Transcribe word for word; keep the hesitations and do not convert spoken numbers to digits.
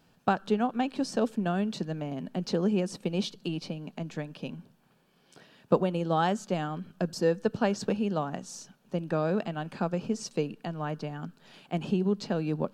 But do not make yourself known to the man until he has finished eating and drinking. But when he lies down, observe the place where he lies. Then go and uncover his feet and lie down, and he will tell you what